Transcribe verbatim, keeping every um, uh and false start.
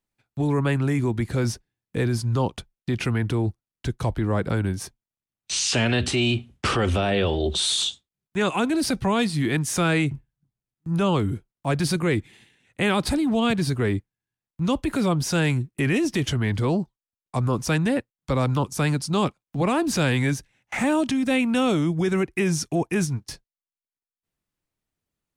will remain legal because it is not detrimental to copyright owners. Sanity prevails. Now, I'm going to surprise you and say, no, I disagree. And I'll tell you why I disagree. Not because I'm saying it is detrimental. I'm not saying that, but I'm not saying it's not. What I'm saying is, how do they know whether it is or isn't?